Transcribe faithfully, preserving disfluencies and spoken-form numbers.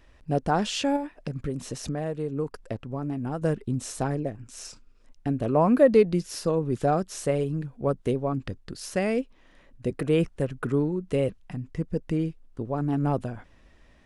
Natasha and Princess Mary looked at one another in silence, and the longer they did so without saying what they wanted to say, the greater grew their antipathy to one another.